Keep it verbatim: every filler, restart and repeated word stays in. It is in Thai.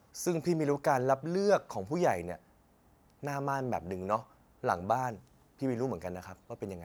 ซึ่งพี่ไม่รู้การรับเลือกของผู้ใหญ่เนี่ยหน้าม่านแบบหนึ่งเนาะหลังบ้านพี่ไม่รู้เหมือนกันนะครับว่าเป็นยังไง